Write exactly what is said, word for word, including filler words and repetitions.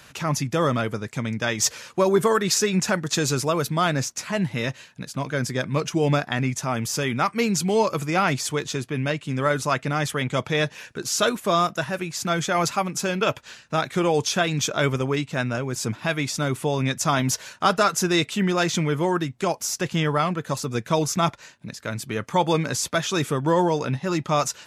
County Durham over the coming days. Well, we've already seen temperatures as low as minus ten here, and it's not going to get much warmer anytime soon. That means more of the ice, which has been making the roads like an ice rink up here, but so far the heavy snow showers haven't turned up. That could all change over the weekend, though, with some heavy snow falling at times. Add that to the accumulation we've already got sticking around because of the cold snap, and it's going to be a problem, especially for rural and hilly parts